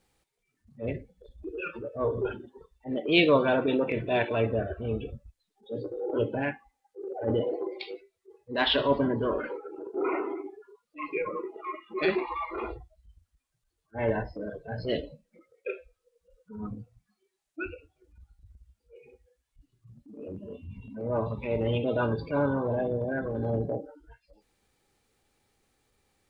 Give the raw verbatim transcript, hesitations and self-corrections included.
Okay. Oh, and the eagle gotta be looking back like that, angel. Just pull it back like this. And that should open the door. Okay? Alright, that's uh, that's it. Um, okay, then you go down this tunnel, whatever, whatever, and then you go.